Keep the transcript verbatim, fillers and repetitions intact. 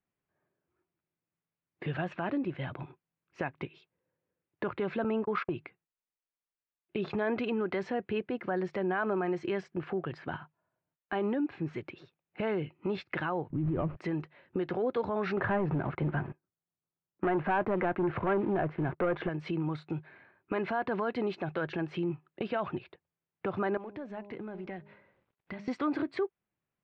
»Für was war denn die Werbung?« sagte ich. Doch der Flamingo schwieg. Ich nannte ihn nur deshalb Pepig, weil es der Name meines ersten Vogels war. Ein Nymphensittich, hell, nicht grau, wie sie oft sind, mit rot-orangen Kreisen auf den Wangen. Mein Vater gab ihn Freunden, als wir nach Deutschland ziehen mussten. Mein Vater wollte nicht nach Deutschland ziehen, ich auch nicht. Doch meine Mutter sagte immer wieder, »Das ist unsere Zukunft.«